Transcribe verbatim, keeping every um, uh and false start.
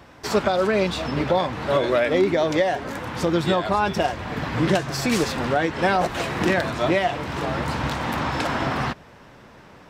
Slip out of range and you bong. Oh, right. There you go, yeah. So there's yeah. no contact. You have to see this one, right? Now, there, yeah.